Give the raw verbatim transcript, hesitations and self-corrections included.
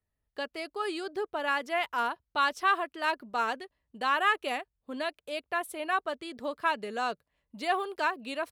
कतेको युद्ध पराजय आ पाछाँ हटलाक बाद दाराकेँ हुनक एकटा सेनापति धोखा देलक, जे हुनका गिरफ्तार कऽ लेलक।